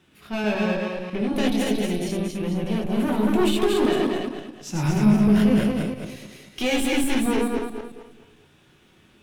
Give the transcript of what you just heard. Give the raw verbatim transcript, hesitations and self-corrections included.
Frère, le montage de cette émission, tu vas nous dire bonjour en bouche. Ça va. Qu'est-ce que c'est beau?